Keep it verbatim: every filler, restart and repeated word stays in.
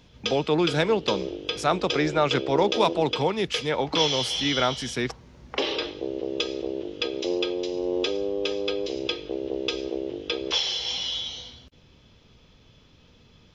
Bol to Lewis Hamilton. Sám to priznal, že po roku a pol konečne okolností v rámci safety